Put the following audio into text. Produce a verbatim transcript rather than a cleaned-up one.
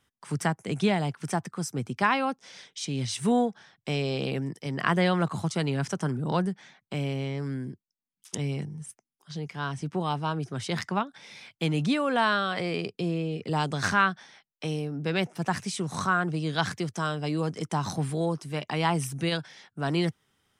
קבוצת, הגיעה אליי קבוצת הקוסמטיקאיות, שישבו, הן עד היום לקוחות שאני אוהבת אותן מאוד, מה שנקרא, סיפור אהבה מתמשך כבר, הן הגיעו להדרכה, באמת פתחתי שולחן, והירחתי אותן, והיו את החוברות, והיה הסבר, ואני